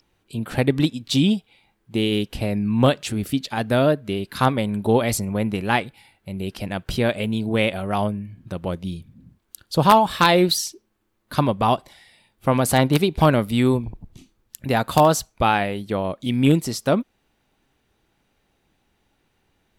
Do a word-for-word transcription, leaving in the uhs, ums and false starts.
incredibly itchy. They can merge with each other. They come and go as and when they like, and they can appear anywhere around the body. So how hives come about? From a scientific point of view, they are caused by your immune system.